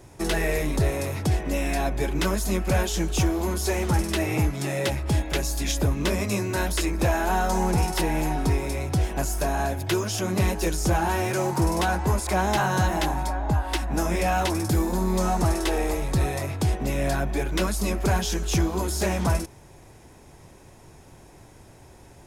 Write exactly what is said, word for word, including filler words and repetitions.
Лейли, не обернусь, не прошепчу, say my name, yeah. Прости, что мы не навсегда улетели. Оставь душу, не терзай, руку отпускай. Но я уйду, oh my lady. Не обернусь, не прошепчу, say my